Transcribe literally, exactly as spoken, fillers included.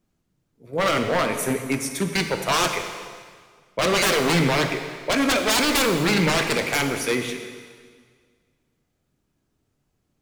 One-on-one, it's an, it's two people talking. Why do we got to remarket? Why do we, why do we got to remarket a conversation?